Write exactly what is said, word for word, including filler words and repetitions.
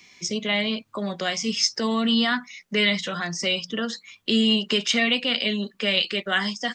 y trae como toda esa historia de nuestros ancestros y qué chévere que, el, que, que todas estas